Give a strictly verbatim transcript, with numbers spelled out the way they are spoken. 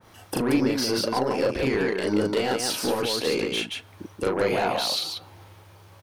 The remixes only appear in the dance floor stage, the Ray House.